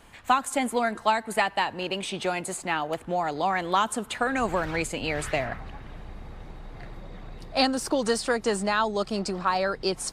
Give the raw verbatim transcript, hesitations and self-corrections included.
Fox ten's Lauren Clark was at that meeting. She joins us now with more. Lauren, lots of turnover in recent years there. And the school district is now looking to hire its